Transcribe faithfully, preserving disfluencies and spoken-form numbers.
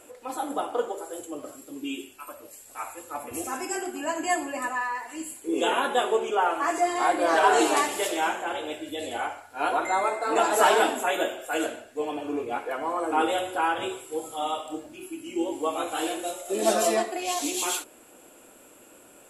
Masa lu baper gua katanya cuma berantem di apa tuh? Kafe, kafe lu. Tapi kan lu bilang dia melihara Rizky. Enggak ada, gua bilang. Ada. Ada. Cari netizen ya, cari netizen ya. Wartawan-wartawan. Enggak, silent, silent, silent. Gua ngomong dulu ya. Yang mau lagi. Kalian cari uh, bukti video, gua akan silent. Terima kasih ya.